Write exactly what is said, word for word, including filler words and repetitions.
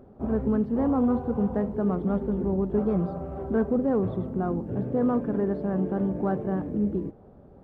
Recomençarem el nostre contacte amb els nostres volguts oients. Recordeu, sisplau, estem al carrer de Sant Antoni quatre, Vic.